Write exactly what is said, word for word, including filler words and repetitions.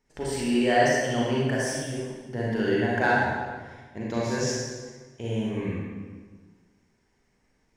posibilidades y no me encasillo dentro de una caja. Entonces, em,